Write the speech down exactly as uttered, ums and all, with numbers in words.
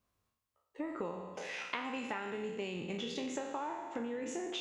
Very cool. And have you found anything interesting so far from your research?